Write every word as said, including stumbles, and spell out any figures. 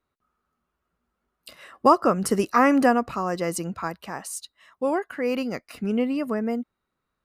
Welcome to the I'm Done Apologizing podcast, where we're creating a community of women